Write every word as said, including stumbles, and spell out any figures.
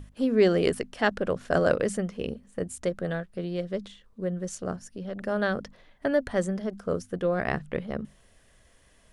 "He really is a capital fellow, isn't he?" said Stepan Arkadyevitch, when Veslovsky had gone out, and the peasant had closed the door after him.